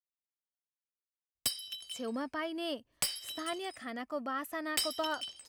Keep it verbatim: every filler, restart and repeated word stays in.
छेउमा पाइने स्थानीय खानाको वासनाको त